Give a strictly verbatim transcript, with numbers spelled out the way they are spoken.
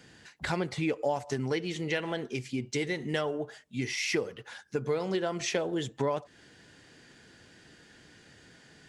coming to you often. Ladies and gentlemen, if you didn't know, you should. The Brilliantly Dumb Show is brought